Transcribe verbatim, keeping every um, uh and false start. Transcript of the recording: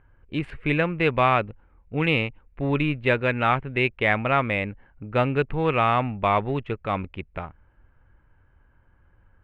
इस फिल्म दे बाद उ'नें पुरी जगन्नाथ दे कैमरामैन गंगथो रामबाबू च कम्म कीता।